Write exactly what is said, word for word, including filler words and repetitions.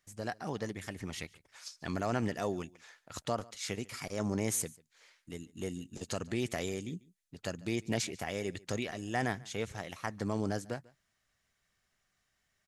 ده لا، وده اللي بيخلي فيه مشاكل. اما لو انا من الاول اخترت شريك حياه مناسب لل... لل... لتربيه عيالي، لتربيه نشأة عيالي بالطريقه اللي انا شايفها الى حد ما مناسبه.